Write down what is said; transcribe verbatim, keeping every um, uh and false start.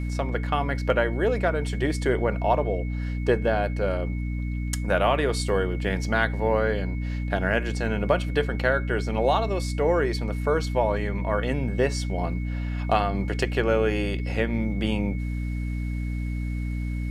some of the comics, but I really got introduced to it when Audible did that uh, that audio story with James McAvoy and Tanner Edgerton and a bunch of different characters, and a lot of those stories from the first volume are in this one, um, particularly him being